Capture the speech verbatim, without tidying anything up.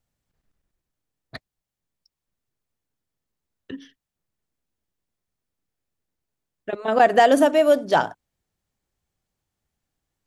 Ma guarda, lo sapevo già.